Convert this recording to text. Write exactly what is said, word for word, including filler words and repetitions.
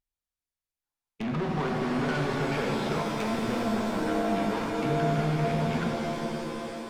Il gruppo ebbe un grande successo e divenne attivo in tutto il Regno.